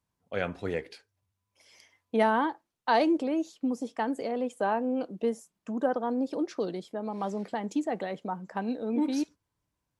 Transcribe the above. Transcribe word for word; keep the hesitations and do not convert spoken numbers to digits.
eurem Projekt? Ja, eigentlich muss ich ganz ehrlich sagen, bist du da dran nicht unschuldig, wenn man mal so 'n kleinen Teaser gleich machen kann irgendwie. Gut.